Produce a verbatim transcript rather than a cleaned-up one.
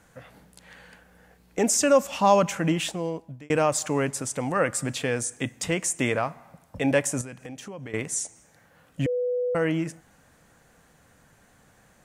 Instead of how a traditional data storage system works, which is it takes data, indexes it into a base, you query